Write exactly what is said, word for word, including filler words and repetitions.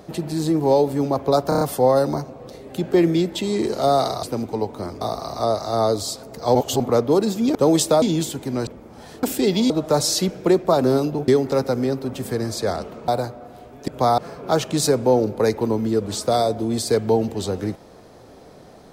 A gente desenvolve uma plataforma que permite, a, estamos colocando, a, a, as, aos compradores vinham. Então, o Estado é isso que nós... O ferido está se preparando para um tratamento diferenciado. Para, para, acho que isso é bom para a economia do Estado, isso é bom para os agricultores.